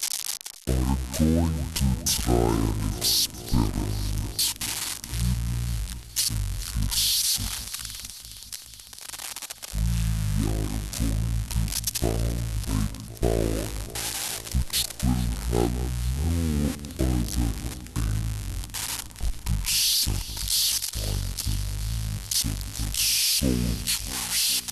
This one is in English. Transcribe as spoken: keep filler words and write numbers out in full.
going to try an experiment in history. We are going to found a power which will have no other aim but to satisfy the needs of the soldiers.